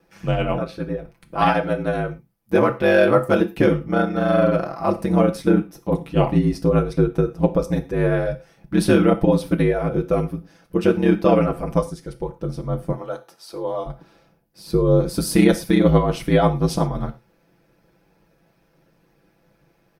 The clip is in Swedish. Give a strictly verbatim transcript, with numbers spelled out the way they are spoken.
Nej då. Kanske det. Nej, men eh, det har varit, det har varit väldigt kul. Men eh, allting har ett slut. Och ja. vi står här vid slutet. Hoppas ni inte blir sura på oss för det. Utan fortsätt njuta av den här fantastiska sporten som är Formel ett. Så, så, så ses vi och hörs vi i andra sammanhang.